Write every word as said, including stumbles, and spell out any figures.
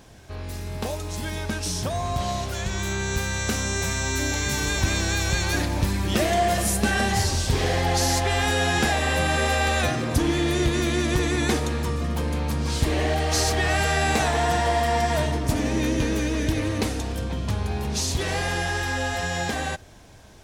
Und wir beschauern jesteś święty, święty, święty.